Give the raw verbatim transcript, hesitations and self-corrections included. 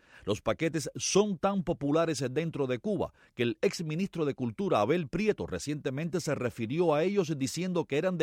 Los paquetes son tan populares dentro de Cuba que el exministro de Cultura Abel Prieto recientemente se refirió a ellos diciendo que eran de